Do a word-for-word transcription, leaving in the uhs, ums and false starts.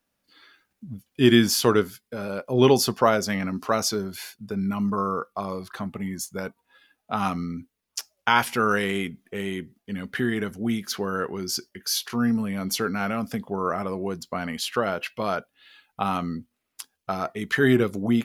it is sort of uh, a little surprising and impressive the number of companies that um, after a a you know period of weeks where it was extremely uncertain, I don't think we're out of the woods by any stretch, but um, uh, a period of weeks